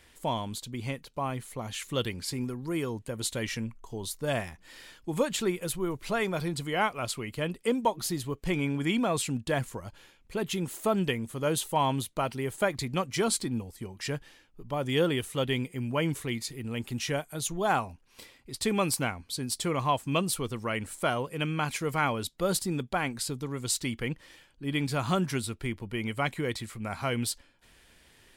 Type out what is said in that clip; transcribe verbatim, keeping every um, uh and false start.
farms to be hit by flash flooding, seeing the real devastation caused there. Well, virtually as we were playing that interview out last weekend, inboxes were pinging with emails from DEFRA pledging funding for those farms badly affected, not just in North Yorkshire, but by the earlier flooding in Wainfleet in Lincolnshire as well. It's two months now since two and a half months' worth of rain fell in a matter of hours, bursting the banks of the River Steeping, leading to hundreds of people being evacuated from their homes.